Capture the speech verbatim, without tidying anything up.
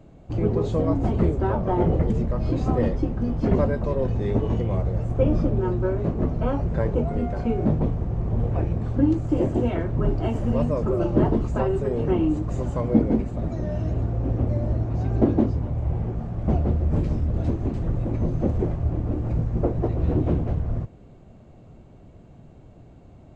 旧都正月休暇を自覚して他で取ろうという動きもあるやん。外国みたいな。わざわざ草津にクソ寒いのにさ。